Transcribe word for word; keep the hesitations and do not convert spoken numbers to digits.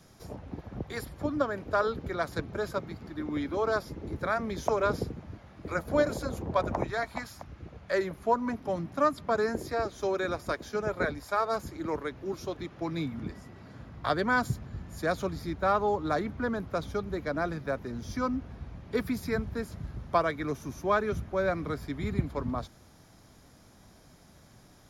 Es fundamental que las empresas distribuidoras y transmisoras refuercen sus patrullajes e informen con transparencia sobre las acciones realizadas y los recursos disponibles. Además, se ha solicitado la implementación de canales de atención eficientes para que los usuarios puedan recibir información.